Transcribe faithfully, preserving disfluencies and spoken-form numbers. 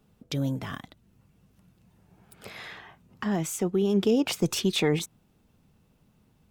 doing that? Uh, so we engage the teachers